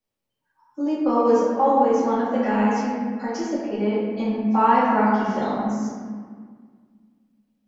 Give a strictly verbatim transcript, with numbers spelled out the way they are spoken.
Filippo was always one of the guys who participated in five Rocky films.